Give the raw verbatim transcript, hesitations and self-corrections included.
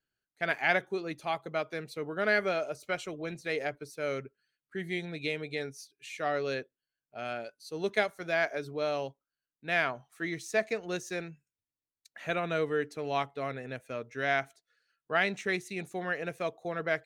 kind of adequately talk about them. So we're going to have a, a special Wednesday episode previewing the game against Charlotte. Uh, so look out for that as well. Now, for your second listen, head on over to Locked On N F L Draft. Ryan Tracy and former N F L cornerback